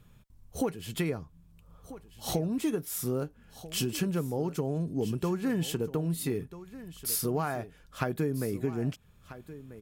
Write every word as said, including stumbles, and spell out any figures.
或者是这样，红这个词指称着某种我们都认识的东西，此外还对每个人